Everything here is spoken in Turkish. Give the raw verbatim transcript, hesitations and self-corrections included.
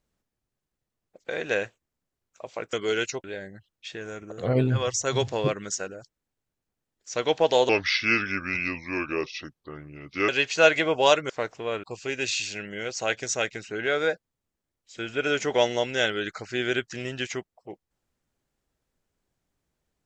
Öyle. Apartta böyle çok yani şeylerde. Ne Öyle. var? Sagopa var mesela. Sagopa da adam Adam şiir gibi yazıyor gerçekten ya. Diğer rapçiler gibi bağırmıyor. Farklı var. Kafayı da şişirmiyor. Sakin sakin söylüyor ve sözleri de çok anlamlı yani. Böyle kafayı verip dinleyince çok